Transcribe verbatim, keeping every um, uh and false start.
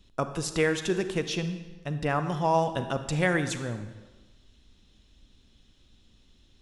Up the stairs to the kitchen, and down the hall and up to Harry's room.